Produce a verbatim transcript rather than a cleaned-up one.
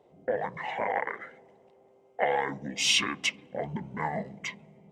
on high. I will sit on the mount